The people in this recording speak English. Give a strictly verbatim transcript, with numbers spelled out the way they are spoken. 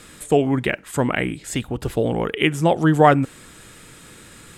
thought we would get from a sequel to Fallen Order. It's not rewriting